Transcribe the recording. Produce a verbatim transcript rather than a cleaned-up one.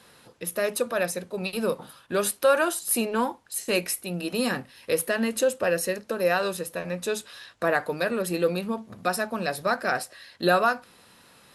Está hecho para ser comido. Los toros, si no, se extinguirían. Están hechos para ser toreados, están hechos para comerlos. Y lo mismo pasa con las vacas. La vaca